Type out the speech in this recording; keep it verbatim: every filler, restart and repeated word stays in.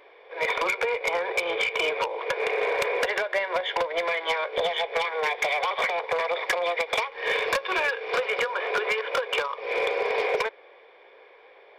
Службы эн эйч кей World. Предлагаем вашему вниманию ежедневную передачу на русском языке, которую мы ведем из студии в Токио.